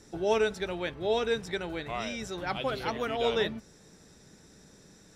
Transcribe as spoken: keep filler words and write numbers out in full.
Warden's gonna win. Warden's gonna win right. easily. I'm putting. I'm going all in.